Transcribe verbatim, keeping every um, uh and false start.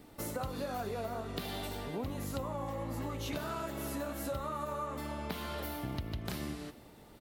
Вставляя в унісон звучать серця.